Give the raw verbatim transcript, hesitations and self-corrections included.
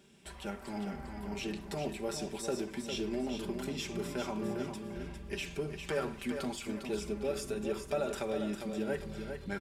En tout cas, quand, quand j'ai le temps, tu vois, c'est pour ça, depuis que j'ai mon entreprise, je peux faire à mon rythme et je peux perdre du temps sur une pièce de bœuf, c'est-à-dire pas la travailler tout direct, mais